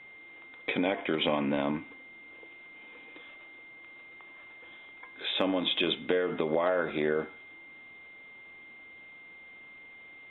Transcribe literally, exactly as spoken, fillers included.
connectors on them. Someone's just bared the wire here.